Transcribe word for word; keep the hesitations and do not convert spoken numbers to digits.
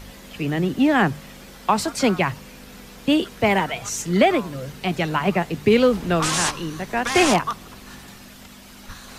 kvinderne i Iran. Og så tænkte jeg, det batter da slet ikke noget, at jeg liker et billede, når vi har en, der gør det her.